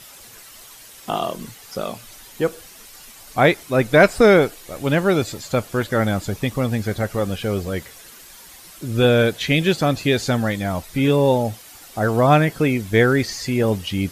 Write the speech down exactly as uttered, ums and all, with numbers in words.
Um, so, yep. I like that's the whenever this stuff first got announced, I think one of the things I talked about on the show is like the changes on T S M right now feel ironically very C L G